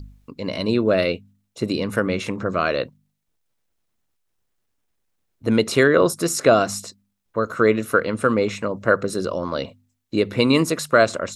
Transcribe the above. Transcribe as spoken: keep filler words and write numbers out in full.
in any way to the information provided. The materials discussed were created for informational purposes only. The opinions expressed are